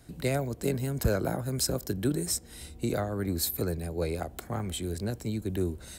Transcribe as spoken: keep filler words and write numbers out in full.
down within him to allow himself to do this, he already was feeling that way. I promise you, there's nothing you could do